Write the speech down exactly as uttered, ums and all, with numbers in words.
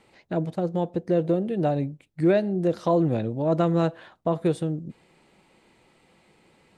Ya bu tarz muhabbetler döndüğünde hani güven de kalmıyor. Yani bu adamlar bakıyorsun